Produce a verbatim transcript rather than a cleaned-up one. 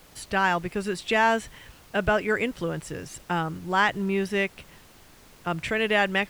style, because it's jazz about your influences. Um, Latin music, um, Trinidad, Me-